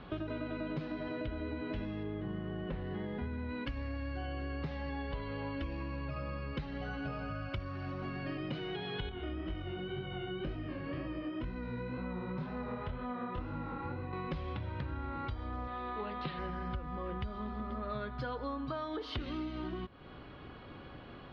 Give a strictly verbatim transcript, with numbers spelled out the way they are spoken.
Châu ôm bao